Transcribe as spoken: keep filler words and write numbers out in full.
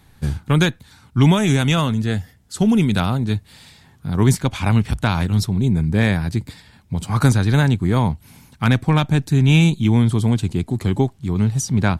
네. 그런데 루머에 의하면 이제 소문입니다. 이제 로빈스키가 바람을 폈다 이런 소문이 있는데 아직 뭐 정확한 사실은 아니고요. 아내 폴라 패튼이 이혼 소송을 제기했고 결국 이혼을 했습니다.